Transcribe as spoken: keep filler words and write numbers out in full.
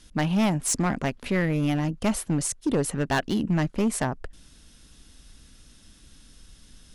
My hands smart like fury, and I guess the mosquitoes have about eaten my face up.